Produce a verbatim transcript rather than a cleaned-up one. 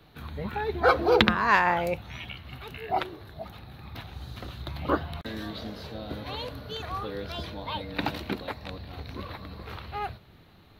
Say hi. Hi. And stuff. There's a small hangar like helicopter.